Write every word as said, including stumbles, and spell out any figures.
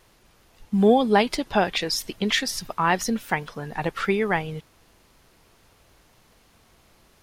Moore later purchased the interests of Ives and Franklin at a pre-arranged